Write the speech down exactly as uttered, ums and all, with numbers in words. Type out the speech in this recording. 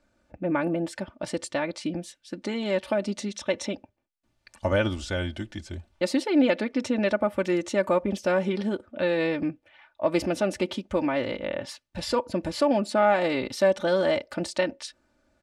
med mange mennesker og sætte stærke teams. Så det jeg tror jeg, de, de tre ting. Og hvad er det, du er særlig dygtig til? Jeg synes egentlig, jeg er dygtig til netop at få det til at gå op i en større helhed. Øhm, og hvis man sådan skal kigge på mig øh, person, som person, så, øh, så er jeg drevet af konstant